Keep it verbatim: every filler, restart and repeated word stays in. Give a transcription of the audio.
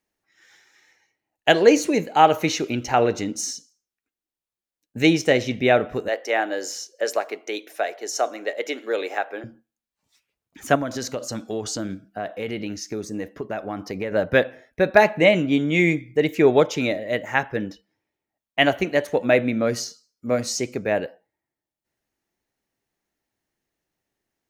At least with artificial intelligence, these days you'd be able to put that down as as like a deep fake, as something that it didn't really happen. Someone's just got some awesome uh, editing skills and they've put that one together. But but back then you knew that if you were watching it, it happened. And I think that's what made me most most sick about it.